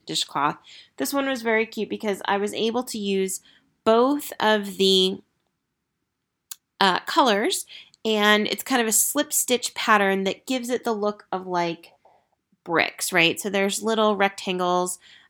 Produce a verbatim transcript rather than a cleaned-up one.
dishcloth. This one was very cute because I was able to use both of the uh, colors, and it's kind of a slip stitch pattern that gives it the look of like bricks, right? So there's little rectangles